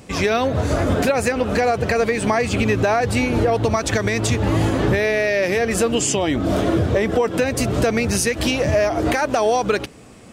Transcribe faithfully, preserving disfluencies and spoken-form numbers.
Região, trazendo cada, cada vez mais dignidade e automaticamente é, realizando o sonho. É importante também dizer que é, cada obra